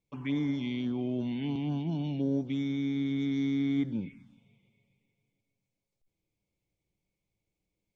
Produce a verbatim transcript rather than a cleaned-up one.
عربي مبين